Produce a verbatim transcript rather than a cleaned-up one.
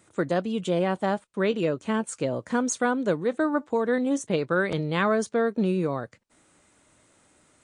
for W J F F Radio Catskill comes from the River Reporter newspaper in Narrowsburg, New York.